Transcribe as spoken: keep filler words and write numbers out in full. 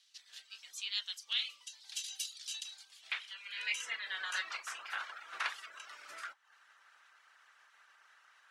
I don't know if you can see that, that's white. I'm going to mix it in another Dixie cup.